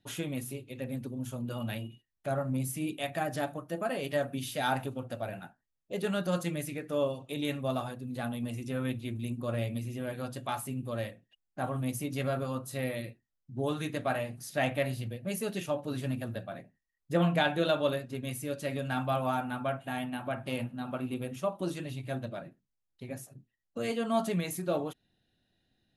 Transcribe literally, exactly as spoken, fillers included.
অবশ্যই মেসি, এটা কিন্তু কোনো সন্দেহ নাই। কারণ মেসি একা যা করতে পারে এটা বিশ্বে আর কেউ করতে পারে না। এই জন্য তো হচ্ছে মেসিকে তো এলিয়েন বলা হয়। তুমি জানোই মেসি যেভাবে ড্রিবলিং করে, মেসি যেভাবে হচ্ছে পাসিং করে, তারপর মেসি যেভাবে হচ্ছে গোল দিতে পারে স্ট্রাইকার হিসেবে, মেসি হচ্ছে সব পজিশনে খেলতে পারে। যেমন গার্দিওলা বলে যে মেসি হচ্ছে একজন number one, number nine, number ten, number eleven, সব পজিশনে সে খেলতে পারে। ঠিক আছে, তো এই জন্য হচ্ছে মেসি তো অবশ্যই